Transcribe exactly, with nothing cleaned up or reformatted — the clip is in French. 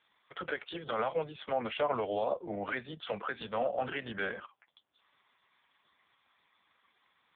Tout actif dans l'arrondissement de Charleroi où réside son président André Libert.